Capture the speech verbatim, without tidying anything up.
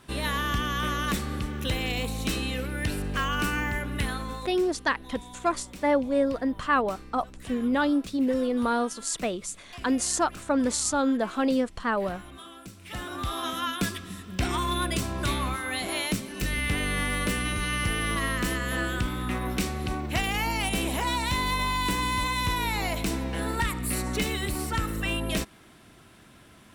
Things that could thrust their will and power up through ninety million miles of space and suck from the sun the honey of power.